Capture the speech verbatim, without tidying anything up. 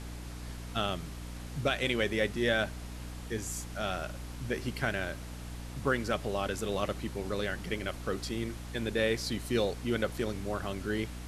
Um, but anyway, the idea is uh, that he kind of brings up a lot is that a lot of people really aren't getting enough protein in the day, so you feel you end up feeling more hungry